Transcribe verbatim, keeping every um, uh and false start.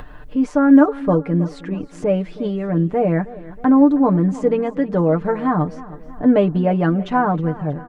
He saw no folk in the street save here and there an old woman sitting at the door of her house, and maybe a young child with her.